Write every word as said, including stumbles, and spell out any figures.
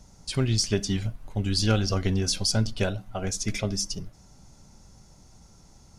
Les élections législatives conduisirent les organisations syndicales à rester clandestines.